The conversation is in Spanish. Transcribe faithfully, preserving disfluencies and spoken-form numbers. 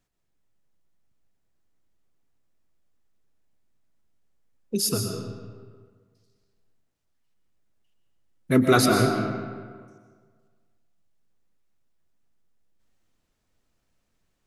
Eso. Reemplazar.